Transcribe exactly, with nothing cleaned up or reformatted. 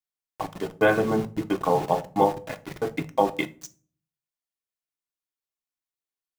of the relevant typical of more epithetic orchids.